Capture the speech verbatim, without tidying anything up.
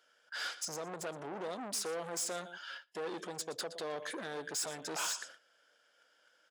Zusammen mit seinem Bruder, Sir heißt er, der übrigens bei Top Dog äh, gesigned ist.